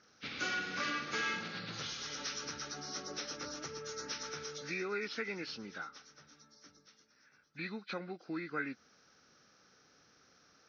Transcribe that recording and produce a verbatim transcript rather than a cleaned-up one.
비오에이 세계뉴스입니다. 미국 정부 고위관리